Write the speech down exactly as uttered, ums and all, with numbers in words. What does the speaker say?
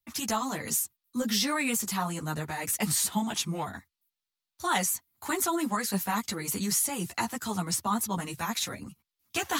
fifty dollars, luxurious Italian leather bags, and so much more. Plus, Quince only works with factories that use safe, ethical, and responsible manufacturing. Get the